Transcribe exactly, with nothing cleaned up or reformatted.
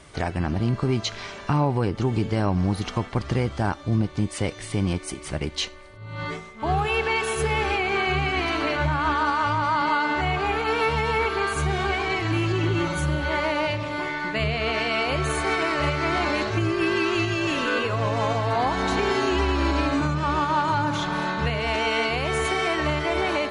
Dragana Marinković, a ovo je drugi deo muzičkog portreta umetnice Ksenije Cicvarić.